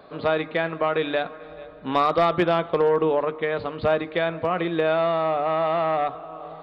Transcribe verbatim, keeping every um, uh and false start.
സംസാരിക്കാൻ പാടില്ല, മാതാപിതാക്കളോട് ഉറക്കെ സംസാരിക്കാൻ പാടില്ല.